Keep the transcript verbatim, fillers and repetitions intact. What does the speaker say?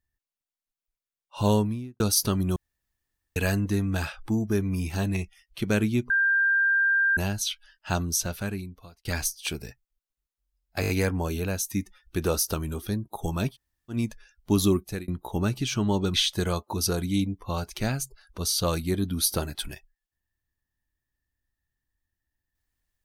حامی داستامینوف، برند محبوب میهنه که برای نصر همسفر این پادکست شده. اگر مایل هستید به داستامینوفن کمک کنید، بزرگترین کمک شما به اشتراک گذاری این پادکست با سایر دوستانتونه.